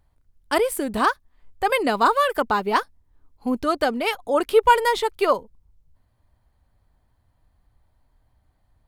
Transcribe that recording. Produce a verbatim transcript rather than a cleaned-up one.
અરે સુધા, તમે નવા વાળ કપાવ્યા! હું તો તમને ઓળખી પણ ન શક્યો!